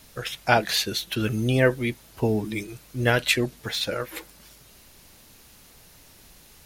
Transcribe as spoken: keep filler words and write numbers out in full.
There's access to the nearby Paulding Nature Preserve.